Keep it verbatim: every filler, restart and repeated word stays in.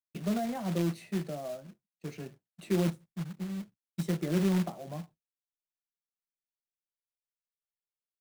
东南亚都去的，就是去过一些别的地方岛吗？